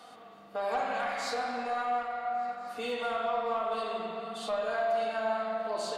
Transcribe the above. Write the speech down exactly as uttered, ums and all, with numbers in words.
فهل أحسننا فيما مضى من صلاتنا